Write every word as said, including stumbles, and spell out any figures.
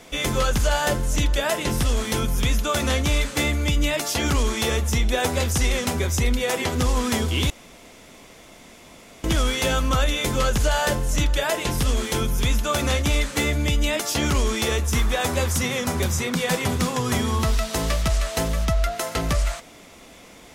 И глаза тебя рисуют звездой на небе, меня чаруя. Тебя ко всем, ко всем я ревную. И я мои глаза тебя рисуют звездой на небе, меня чаруя. Тебя ко всем, ко всем я ревную.